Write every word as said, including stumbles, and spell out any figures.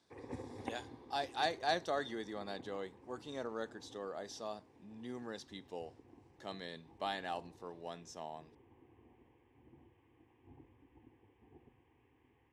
Yeah, I, I, I have to argue with you on that, Joey. Working at a record store, I saw numerous people come in, buy an album for one song.